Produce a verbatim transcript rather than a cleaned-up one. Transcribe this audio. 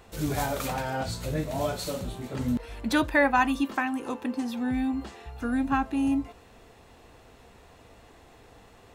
Who Had It Last. I think all that stuff is becoming... Joe Paravati, he finally opened his room for room hopping.